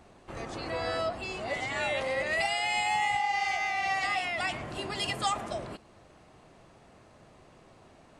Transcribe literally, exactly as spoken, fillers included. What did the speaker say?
Cheeto, he, yeah. Yeah. Like, he really gets off though.